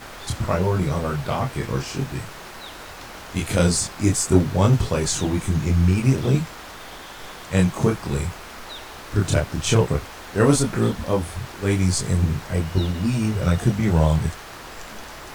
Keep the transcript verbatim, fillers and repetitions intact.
It's priority on our docket, or should be. Because it's the one place where we can immediately and quickly protect the children. There was a group of ladies in, I believe, and I could be wrong,